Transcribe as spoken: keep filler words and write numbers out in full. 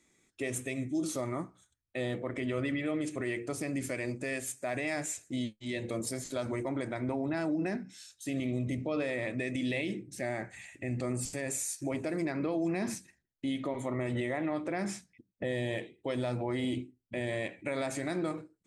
que esté en curso, ¿no? Eh, porque yo divido mis proyectos en diferentes tareas y, y entonces las voy completando una a una sin ningún tipo de, de delay. O sea, entonces voy terminando unas y conforme llegan otras, eh, pues las voy eh, relacionando.